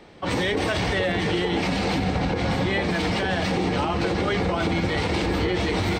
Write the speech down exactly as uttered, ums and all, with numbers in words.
आप देख सकते हैं ये ये नलका है, यहाँ पे कोई पानी नहीं। ये देखिए